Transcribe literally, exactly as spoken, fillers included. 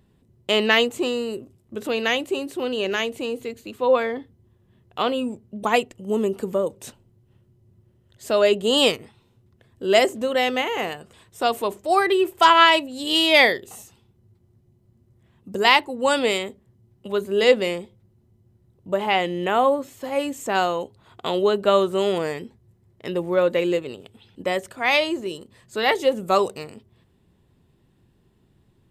in nineteen between nineteen twenty and nineteen sixty-four, only white women could vote. So again, let's do that math. So for forty-five years, black women was living but had no say-so on what goes on in the world they living in. That's crazy. So that's just voting.